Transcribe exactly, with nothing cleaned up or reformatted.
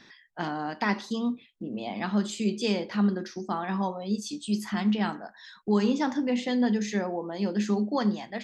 呃大厅里面，然后去借他们的厨房，然后我们一起聚餐这样的。我印象特别深的就是我们有的时候过年的